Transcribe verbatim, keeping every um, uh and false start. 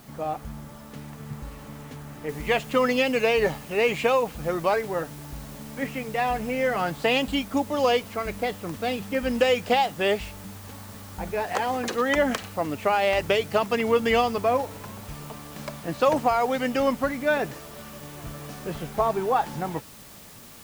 If you're just tuning in today, today's show, everybody, we're fishing down here on Santee Cooper Lake, trying to catch some Thanksgiving Day catfish. I got Alan Greer from the Triad Bait Company with me on the boat, and so far we've been doing pretty good. This is probably what, number